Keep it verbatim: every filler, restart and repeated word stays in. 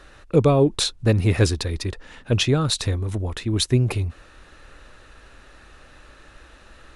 "About—" Then he hesitated, and she asked him of what he was thinking.